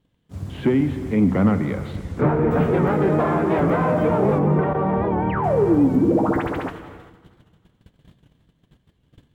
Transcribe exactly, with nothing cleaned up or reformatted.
Seis en Canarias. Radio Nacional de España, Radio uno.